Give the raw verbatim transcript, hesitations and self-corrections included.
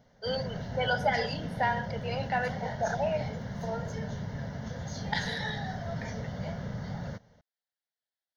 Mm, que los se alisan, que tienen el cabello fresco.